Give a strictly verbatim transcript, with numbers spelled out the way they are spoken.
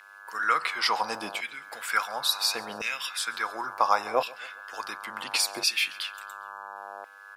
Colloques, journées d'études, conférences, séminaires se déroulent par ailleurs pour des publics spécifiques.